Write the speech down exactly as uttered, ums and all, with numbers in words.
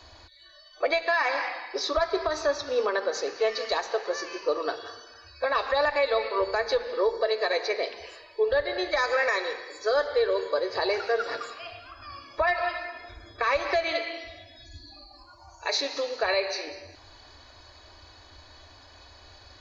म्हणजे काय, सुरुवातीपासूनच मी म्हणत असेल की याची जास्त प्रसिद्धी करू नका, कारण आपल्याला काही लोक लोकांचे रोग बरे करायचे नाही. कुंडलिनी जागरणाने जर ते रोग बरे झाले तर झाले, पण काहीतरी अशी टूम काढायची